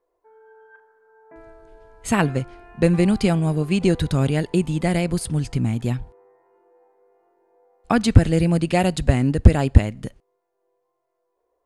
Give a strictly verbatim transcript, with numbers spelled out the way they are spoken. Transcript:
Salve, benvenuti a un nuovo video tutorial Edida Rebus Multimedia. Oggi parleremo di GarageBand per iPad.